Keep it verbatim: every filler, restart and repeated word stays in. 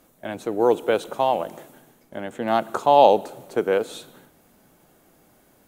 And it's the world's best calling. And if you're not called to this,